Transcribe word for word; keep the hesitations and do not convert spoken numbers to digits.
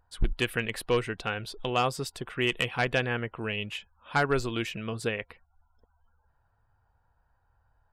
with different exposure times allows us to create a high dynamic range, high resolution mosaic.